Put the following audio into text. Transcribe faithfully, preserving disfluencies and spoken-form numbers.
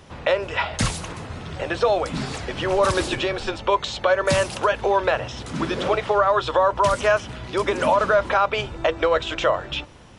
And... And as always, if you order Mister Jameson's book, Spider-Man, Threat or Menace, within twenty-four hours of our broadcast, you'll get an autographed copy at no extra charge.